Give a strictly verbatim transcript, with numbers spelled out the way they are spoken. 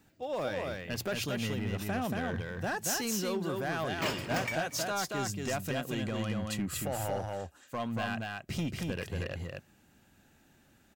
Boy, especially, especially maybe, maybe the founder, the founder. That, that seems, seems overvalued. overvalued. That, that, that stock, stock is, is definitely, definitely going, going to fall from, from that, that peak, peak that it hit. hit.